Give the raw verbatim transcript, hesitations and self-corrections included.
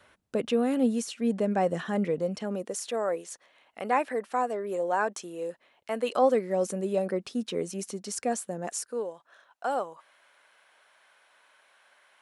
But Joanna used to read them by the hundred and tell me the stories, and I've heard Father read aloud to you, and the older girls and the younger teachers used to discuss them at school. Oh,